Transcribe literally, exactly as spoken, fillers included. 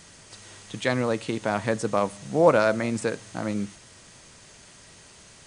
to generally keep our heads above water means that, I mean,